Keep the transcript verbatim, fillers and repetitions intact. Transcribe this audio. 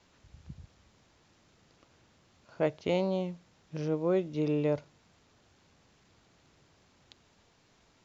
хотение живой дилер